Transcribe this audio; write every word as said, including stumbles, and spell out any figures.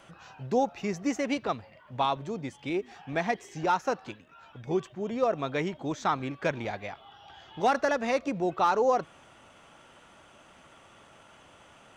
दो फीसदी से भी कम है। बावजूद इसके महज सियासत के लिए भोजपुरी और मगही को शामिल कर लिया गया। गौरतलब है कि बोकारो और